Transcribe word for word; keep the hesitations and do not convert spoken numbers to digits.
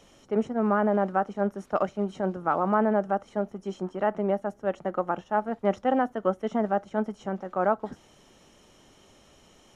siedemdziesiąt łamane na dwa tysiące sto osiemdziesiąt dwa łamane na dwa tysiące dziesięć Rady Miasta Stołecznego Warszawy dnia czternastego stycznia dwa tysiące dziesiątego roku.